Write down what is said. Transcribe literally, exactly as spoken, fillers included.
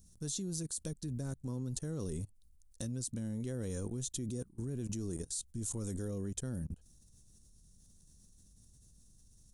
but she was expected back momentarily, and Miss Berengaria wished to get rid of Julius before the girl returned.